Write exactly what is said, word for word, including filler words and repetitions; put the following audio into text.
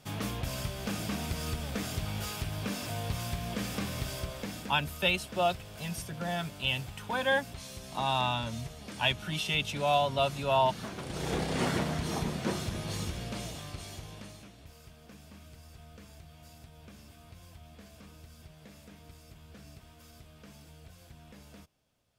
on Facebook, Instagram, and Twitter. Um, I appreciate you all. Love you all.